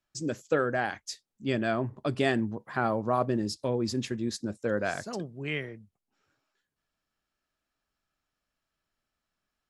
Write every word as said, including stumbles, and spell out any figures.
in the third act, you know, again, how Robin is always introduced in the third act. So weird.